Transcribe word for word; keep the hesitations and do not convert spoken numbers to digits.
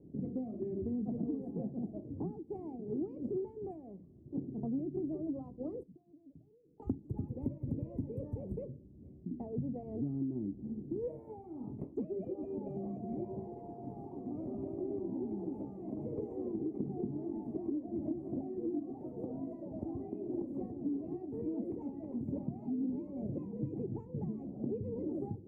Okay, which member of New Kids on the Block once dated eighties pop star? That would be banned. John Knight. Yeah! Ding, ding, ding, ding.